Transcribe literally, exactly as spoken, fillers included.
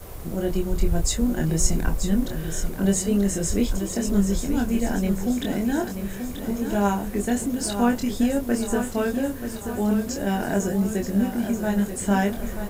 oder die Motivation ein bisschen abnimmt. Und deswegen ist es wichtig, dass man sich immer wieder an den Punkt erinnert, wo du da gesessen bist heute hier bei dieser Folge und äh, also in dieser gemütlichen Weihnachtszeit